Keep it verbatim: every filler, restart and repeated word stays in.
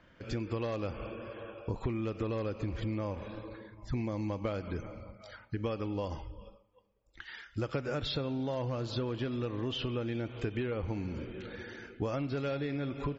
ضلالة وكل ضلالة في النار ثم أما بعد عباد الله لقد أرسل الله عز وجل الرسل لنتبعهم وأنزل علينا الكتب